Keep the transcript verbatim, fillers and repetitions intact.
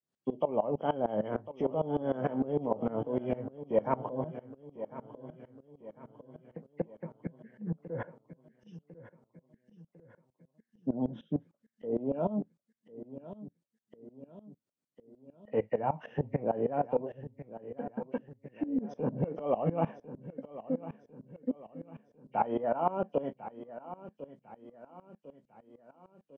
Tôi lỗi một cái là chưa có hai mươi tháng một nào tôi về thăm cô. Về thăm cô. Về thăm cô. Chị nhớ, chị nhớ, chị nhớ, chị nhớ. Thiệt thì đó, là vậy đó tôi, là vậy đó tôi. Có lỗi quá, có lỗi quá, có lỗi quá. Tại vì đó tôi, tại vì đó tôi, tại vì đó tôi, tại vì đó tôi.